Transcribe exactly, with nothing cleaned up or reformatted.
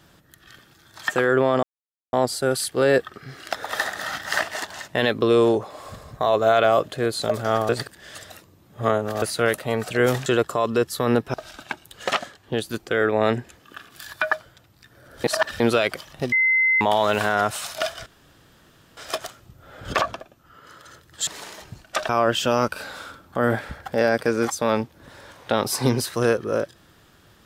Third one also split, and it blew all that out too somehow. I don't know, that's where it came through. Should have called this one the power. Here's the third one. It seems like it hit them all in half. Power shock, or yeah, because this one don't seem split, but